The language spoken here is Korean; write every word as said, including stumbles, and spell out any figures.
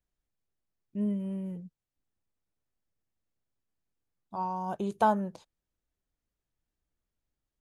음, 아, 일단,